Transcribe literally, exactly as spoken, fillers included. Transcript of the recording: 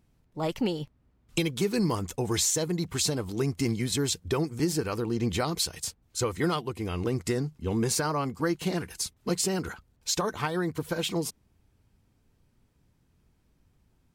Like me. In a given month, over seventy percent of LinkedIn users don't visit other leading job sites. So if you're not looking on LinkedIn, you'll miss out on great candidates like Sandra. Start hiring professionals.